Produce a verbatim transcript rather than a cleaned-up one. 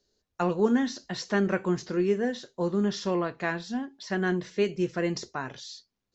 Algunes estan reconstruïdes o d'una sola casa se n'han fet diferents parts.